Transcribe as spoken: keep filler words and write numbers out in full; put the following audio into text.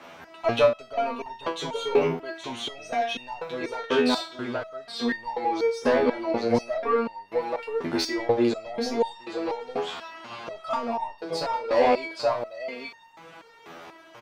I jumped the gun a little bit too soon, a little bit too soon. It's actually not three leopards, not three leopards, three normals instead, normals instead, one leopard. You can see all these are normals, all these are normals. They're kind of hard to tell in the egg, tell in the egg.